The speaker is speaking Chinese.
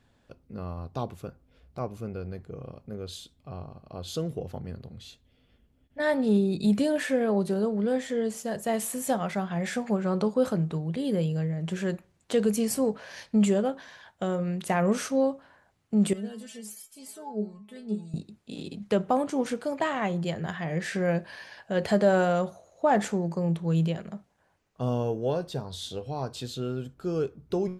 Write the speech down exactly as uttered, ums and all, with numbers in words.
呃大部分大部分的那个那个是啊啊生活方面的东西。那你一定是，我觉得无论是像在思想上还是生活上，都会很独立的一个人。就是这个寄宿，你觉得，嗯，假如说你觉得就是寄宿对你的帮助是更大一点的，还是呃它的坏处更多一点呢？呃，我讲实话，其实各都